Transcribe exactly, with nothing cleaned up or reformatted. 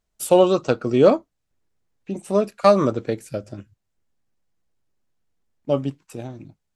Solo'da takılıyor. Pink Floyd kalmadı pek zaten. O bitti yani.